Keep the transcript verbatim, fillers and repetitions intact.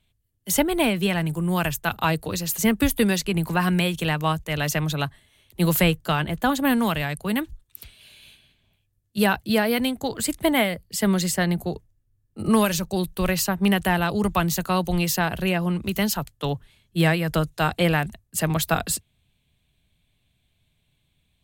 se menee vielä niin kuin nuoresta aikuisesta. Siinä pystyy myöskin niin kuin vähän meikillä ja vaatteilla ja semmoisella niin kuin feikkaan, että on semmoinen nuori aikuinen. Ja, ja, ja niin kuin sitten menee semmoisissa niin kuin nuorisokulttuurissa, minä täällä urbaanissa kaupungissa riehun miten sattuu ja, ja tota, elän semmoista